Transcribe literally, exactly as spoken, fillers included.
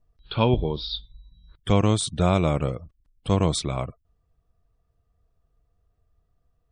Taurus, Toros dağları, Toroslar.